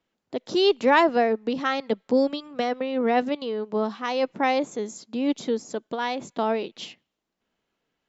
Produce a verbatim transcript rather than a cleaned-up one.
The key driver behind the booming memory revenue were higher prices due to supply shortage.